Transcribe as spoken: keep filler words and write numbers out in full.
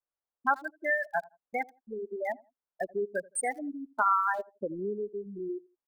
publisher of Step Media, a group of seventy-five community news